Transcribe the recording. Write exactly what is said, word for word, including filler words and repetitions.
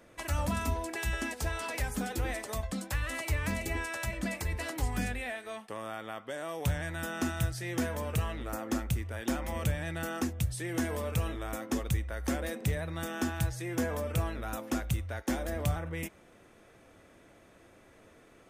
Roba una, chao y hasta luego. Ay, ay, ay, me gritan mujeriego. Todas las veo buenas, si bebo ron, la blanquita y la morena. Si bebo ron, la gordita care tierna. Si bebo ron, la flaquita care Barbie.